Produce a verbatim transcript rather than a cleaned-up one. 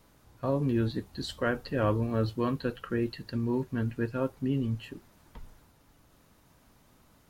AllMusic described the album as one that created a movement without meaning to.